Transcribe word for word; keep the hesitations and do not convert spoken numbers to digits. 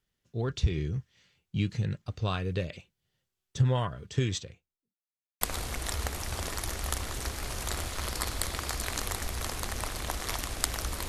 or two, you can apply today. Tomorrow, Tuesday.